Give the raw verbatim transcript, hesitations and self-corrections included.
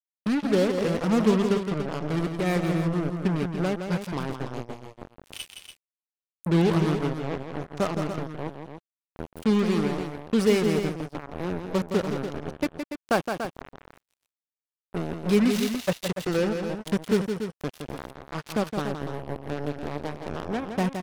Bir de e, Anadolu'da kurulan beylikler yerinde tüm yapılar taş malzemeli. Doğu Anadolu, Orta Anadolu, Suriye, Kuzey Anadolu, Batı Anadolu, hep hep taş. Geniş açıklığı, çatı, ahşap malzemeleri, örneklerden kalanlar taş.